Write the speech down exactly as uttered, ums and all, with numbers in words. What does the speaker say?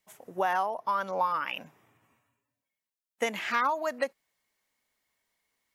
well online, then how would the